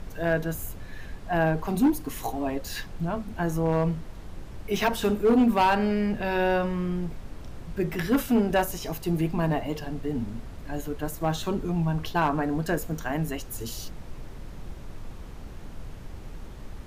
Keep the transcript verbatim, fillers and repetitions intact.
äh, des äh, Konsums gefreut. Ne? Also ich habe schon irgendwann ähm, begriffen, dass ich auf dem Weg meiner Eltern bin. Also das war schon irgendwann klar. Meine Mutter ist mit dreiundsechzig